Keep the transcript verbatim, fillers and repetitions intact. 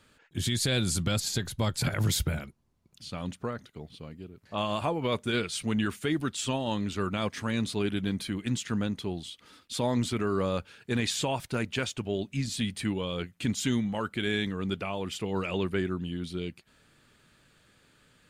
She said it's the best six bucks I ever spent. Sounds practical, so I get it. Uh, how about this? When your favorite songs are now translated into instrumentals, songs that are uh, in a soft, digestible, easy to uh, consume marketing or in the dollar store, elevator music.